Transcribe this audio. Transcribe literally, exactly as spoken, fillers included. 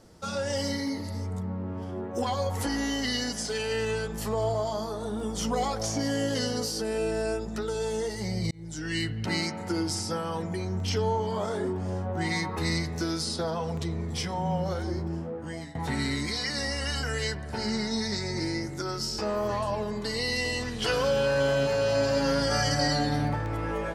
Wildfields and floods, rocks, hills and plains, repeat the sounding joy, repeat the sounding joy, repeat, repeat the sounding joy.